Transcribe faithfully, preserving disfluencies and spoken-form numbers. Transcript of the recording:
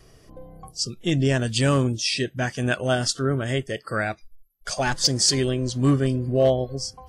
Some Indiana Jones shit back in that last room. I hate that crap. Collapsing ceilings, moving walls.